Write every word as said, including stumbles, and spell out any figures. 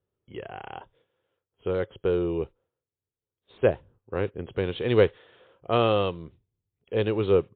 Yeah. So Expo Se, right, in Spanish. Anyway, um, and it was a